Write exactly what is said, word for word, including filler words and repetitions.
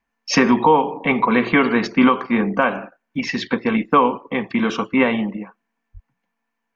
Se educó en colegios de estilo occidental y se especializó en filosofía india.